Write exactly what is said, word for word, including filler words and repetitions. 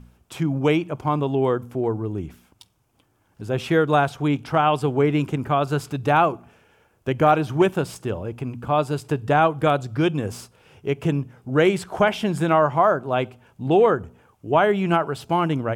to wait upon the Lord for relief. As I shared last week, trials of waiting can cause us to doubt that God is with us still. It can cause us to doubt God's goodness. It can raise questions in our heart like, Lord, why are you not responding right